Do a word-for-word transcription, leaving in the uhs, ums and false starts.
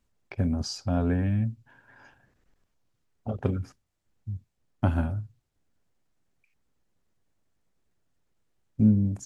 que nos sale otras. Ajá. Mm,